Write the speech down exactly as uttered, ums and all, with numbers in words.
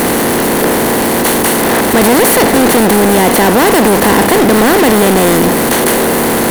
Majalisar Ɗinkin Duniya ta ba da doka akan ɗumamar yanayi.